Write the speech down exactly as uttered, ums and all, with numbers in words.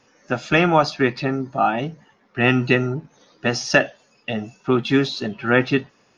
The film was written by Brendan Besset and produced and directed